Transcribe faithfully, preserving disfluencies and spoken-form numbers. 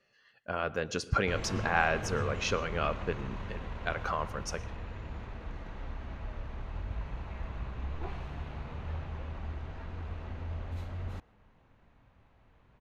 uh, than just putting up some ads or like showing up and, and at a conference. Like,